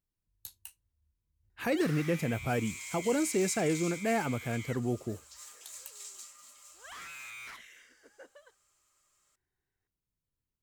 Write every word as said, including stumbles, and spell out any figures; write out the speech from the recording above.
Haidar ne ɗanta na fari, haƙurinsa ya sa ya zo na ɗaya a makarantar boko.